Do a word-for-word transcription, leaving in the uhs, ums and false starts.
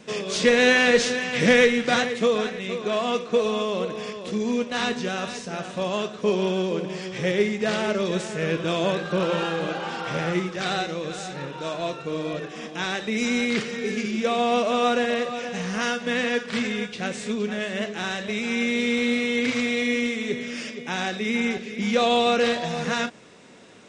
چشم هیبت تو نگاه کن، تو نجف صفا کن، حیدر رو صدا کن، حیدر رو صدا کن. علی یار همه بی کسونه، علی علی یار همه